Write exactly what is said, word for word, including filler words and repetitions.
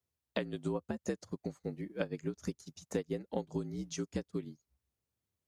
Elle ne doit pas être confondue avec l'autre équipe italienne Androni Giocattoli.